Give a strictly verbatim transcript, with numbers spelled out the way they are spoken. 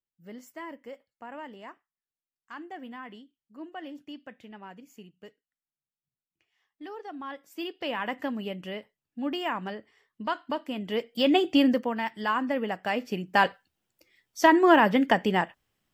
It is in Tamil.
வில்ஸ் தான் இருக்கு, பரவாயில்லையா? அந்த வினாடி கும்பலில் தீப்பற்றின மாதிரி சிரிப்பு. லூர்தம்மாள் சிரிப்பை அடக்க முயன்று முடியாமல் பக் பக் என்று எண்ணெய் தீர்ந்து போன லாந்தர் விளக்காய் சிரித்தாள். சண்முகராஜன் கத்தினார்,